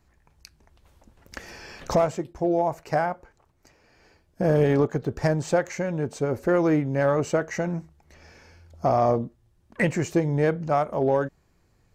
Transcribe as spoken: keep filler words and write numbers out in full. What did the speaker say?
Classic pull-off cap. Uh, you look at the pen section, it's a fairly narrow section. Uh, interesting nib, not a large